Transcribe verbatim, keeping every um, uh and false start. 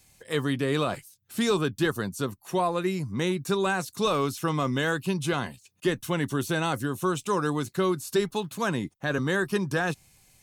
everyday life. Feel the difference of quality, made-to-last clothes from American Giant. Get twenty percent off your first order with code staple twenty at American Giant.